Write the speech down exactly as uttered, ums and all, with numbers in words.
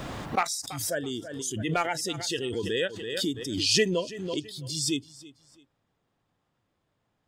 Parce qu'il fallait se débarrasser de Thierry Robert, qui était gênant et qui disait